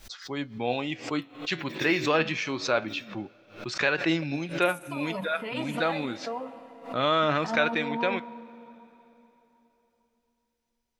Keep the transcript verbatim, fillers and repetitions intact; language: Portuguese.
Foi bom e foi, tipo, três horas de show, sabe? Tipo, os caras têm muita, muita, muita música. Aham, os caras têm muita música.